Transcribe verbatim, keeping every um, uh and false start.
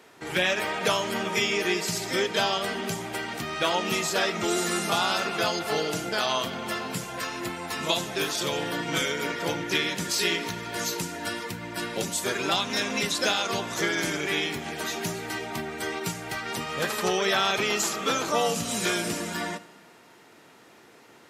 Werk dan weer is gedaan, dan is hij moe maar wel voldaan. Want de zomer komt in zicht, ons verlangen is daarop gericht. Het voorjaar is begonnen.